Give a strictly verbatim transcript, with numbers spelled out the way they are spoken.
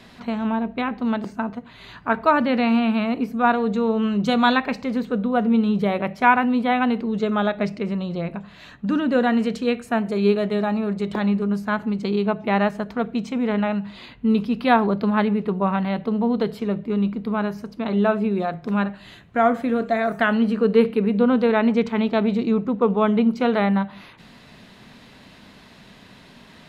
है, हमारा प्यार तुम्हारे साथ है। और कह दे रहे हैं इस बार वो जो जयमाला का स्टेज है उस पर दो आदमी नहीं जाएगा, चार आदमी जाएगा, नहीं तो वो जयमाला का स्टेज नहीं रहेगा। दोनों देवरानी जेठी एक साथ जाइएगा, देवरानी और जेठानी दोनों साथ में जाइएगा, प्यारा सा। थोड़ा पीछे भी रहना। निकी क्या हुआ, तुम्हारी भी तो बहन है, तुम बहुत अच्छी लगती हो निकी, तुम्हारा सच में आई लव यू यार, तुम्हारा प्राउड फील होता है। और कामनी जी को देख के भी, दोनों देवरानी जेठानी का भी जो यूट्यूब पर बॉन्डिंग चल रहा है ना,